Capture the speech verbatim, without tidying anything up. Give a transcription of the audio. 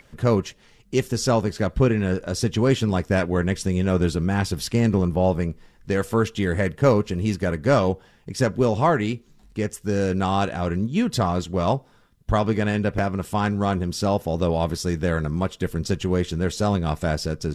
coach if the Celtics got put in a, a situation like that where next thing you know there's a massive scandal involving their first-year head coach and he's got to go, except Will Hardy gets the nod out in Utah as well. Probably going to end up having a fine run himself, although obviously they're in a much different situation. They're selling off assets, as